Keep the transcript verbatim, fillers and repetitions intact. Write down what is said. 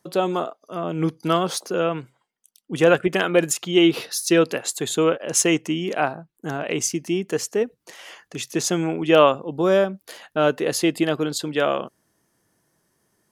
tam uh, nutnost um, udělat takový ten americký jejich S C I O test, což jsou S A T a uh, A C T testy. Takže ty jsem udělal oboje. Uh, ty S A T nakonec jsem udělal